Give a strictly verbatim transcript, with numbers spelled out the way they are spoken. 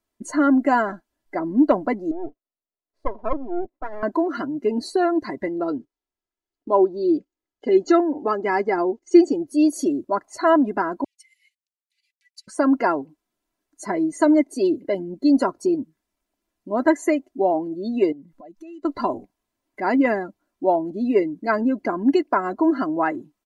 參加感動不已，屬可與罷工行徑相提並論。無疑其中或也有先前支持或參與罷工者深究，齊心一致並肩作戰。我得悉黃議員為基督徒，假若黃議員硬要感激罷工行為，